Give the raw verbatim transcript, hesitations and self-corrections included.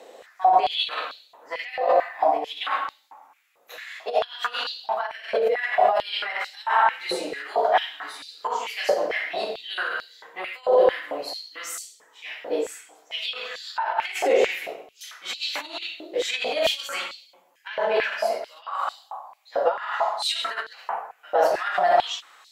en défiant. Vous êtes d'accord? En défiant. Et après, on va les faire, on va les mettre un dessus de l'autre, un dessus de l'autre, jusqu'à ce qu'on termine le, le cours de révolution, le C. Je vais appeler C. Alors, qu'est-ce que j'ai fait? J'ai pris, j'ai déposé un métro, ça va, sur le plan. Parce que moi, maintenant,